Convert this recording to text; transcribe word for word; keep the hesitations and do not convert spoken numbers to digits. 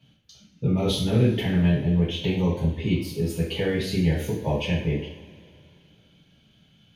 The most noted tournament in which Dingle competes is the Kerry Senior Football Championship.